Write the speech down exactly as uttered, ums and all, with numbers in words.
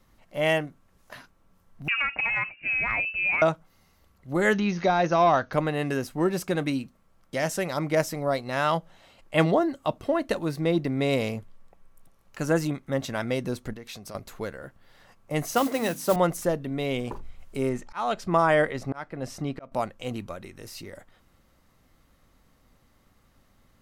And uh, where these guys are coming into this, we're just going to be guessing. I'm guessing right now. And one a point that was made to me, because as you mentioned, I made those predictions on Twitter. And something that someone said to me is Alex Meyer is not going to sneak up on anybody this year.